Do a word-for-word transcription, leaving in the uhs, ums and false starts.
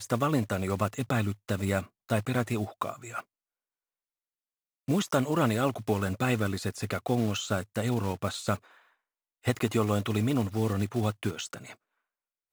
että valintani ovat epäilyttäviä tai peräti uhkaavia. Muistan urani alkupuolen päivälliset sekä Kongossa että Euroopassa, hetket jolloin tuli minun vuoroni puhua työstäni.